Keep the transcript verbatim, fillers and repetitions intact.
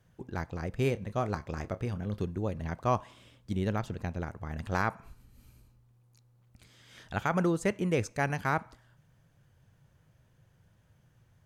หลากหลายเพศและก็หลากหลายประเภทของนักลงทุนด้วยนะครับก็ยินดีต้อนรับสู่รายการตลาดวายนะครับเอาละครับมาดูเซตอินเด็กซ์กันนะครับ